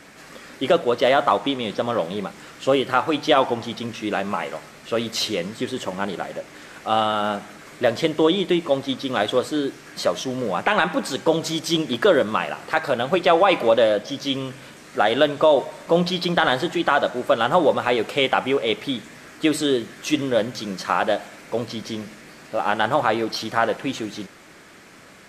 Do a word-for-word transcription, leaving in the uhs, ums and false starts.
一个国家要倒闭没有这么容易嘛，所以他会叫公积金局来买咯，所以钱就是从那里来的。呃，两千多亿对公积金来说是小数目啊，当然不止公积金一个人买啦，他可能会叫外国的基金来认购，公积金当然是最大的部分，然后我们还有 K W A P， 就是军人警察的公积金，啊，然后还有其他的退休金。